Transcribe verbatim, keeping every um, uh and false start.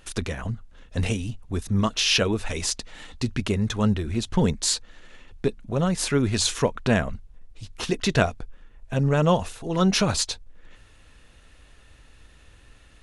the gown, and he, with much show of haste, did begin to undo his points. But when I threw his frock down, he clipped it up, and ran off all untrussed.